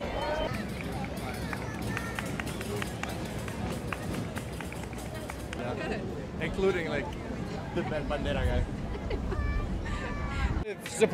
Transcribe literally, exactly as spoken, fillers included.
Yeah. Including like the bandera guy.